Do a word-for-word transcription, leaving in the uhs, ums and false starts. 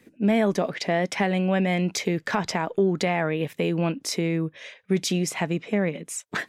male doctor telling women to cut out all dairy if they want to reduce heavy periods.